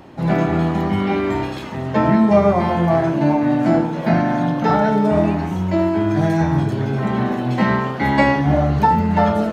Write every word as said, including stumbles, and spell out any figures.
You are all I want, and I love.